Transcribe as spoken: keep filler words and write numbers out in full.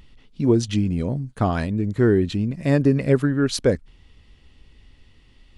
He was genial, kind, encouraging, and in every respect